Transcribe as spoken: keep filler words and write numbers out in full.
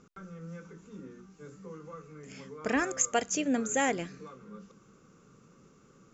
пранк в спортивном зале.